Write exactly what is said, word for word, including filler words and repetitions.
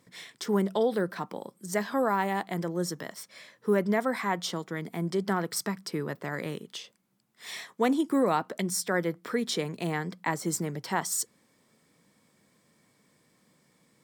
to an older couple, Zechariah and Elizabeth, who had never had children and did not expect to at their age. When he grew up and started preaching and, as his name attests,